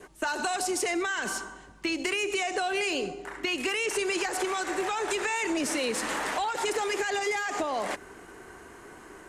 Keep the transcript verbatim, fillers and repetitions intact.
θα δώσει σε εμάς την τρίτη εντολή, την κρίσιμη για σχηματισμών κυβέρνησης, όχι στο Μιχαλολιάκο.